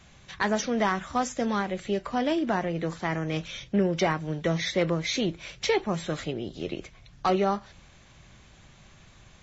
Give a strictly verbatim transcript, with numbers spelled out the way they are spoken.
ازشون درخواست معرفی کالایی برای دختران نوجوان داشته باشید، چه پاسخی میگیرید؟ آیا